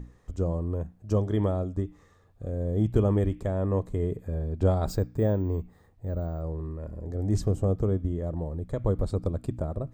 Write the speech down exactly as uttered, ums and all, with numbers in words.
John, John Grimaldi, eh, italo-americano che eh, già a sette anni era un grandissimo suonatore di armonica, poi è passato alla chitarra